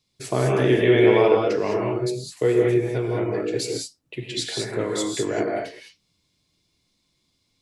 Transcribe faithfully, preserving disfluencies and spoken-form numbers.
Find that you're doing a lot of drones where you leave them on, they just you just kind of go direct.